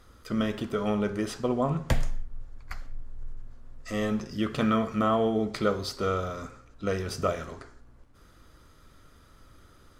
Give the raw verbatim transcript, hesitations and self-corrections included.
to make it the only visible one. And you can now close the layers dialog.